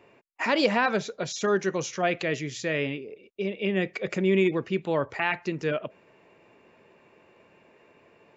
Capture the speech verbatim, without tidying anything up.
How do you have a, a surgical strike, as you say, in, in a, a community where people are packed into a